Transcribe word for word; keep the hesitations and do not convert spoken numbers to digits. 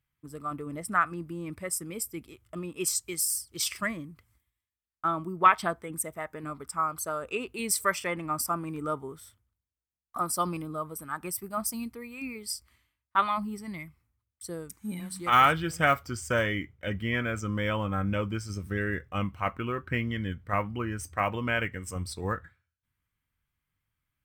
are gonna do, and that's not me being pessimistic. It, I mean, it's it's it's trend. Um, we watch how things have happened over time, so it is frustrating on so many levels, on so many levels, and I guess we're gonna see in three years how long he's in there. So yeah, I just have to say again, as a male, and I know this is a very unpopular opinion. It probably is problematic in some sort.